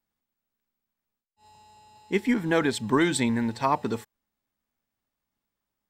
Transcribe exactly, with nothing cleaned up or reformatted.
If you've noticed bruising in the top of the